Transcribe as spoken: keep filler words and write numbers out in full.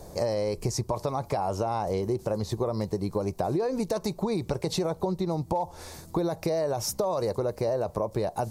eh, che si portano a casa e dei premi sicuramente di qualità. Li ho invitati qui perché ci raccontino un po' quella che è la storia, quella che è la propria